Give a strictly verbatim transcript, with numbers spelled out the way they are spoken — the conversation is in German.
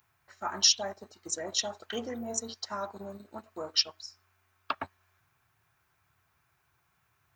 Veranstaltet die Gesellschaft regelmäßig Tagungen und Workshops.